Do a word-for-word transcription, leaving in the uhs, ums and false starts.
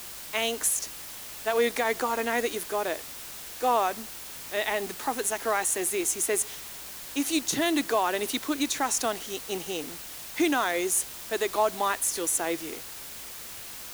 angst, that we would go, God, I know that you've got it. God, and the prophet Zechariah says this, he says, if you turn to God and if you put your trust on in him, who knows but that God might still save you.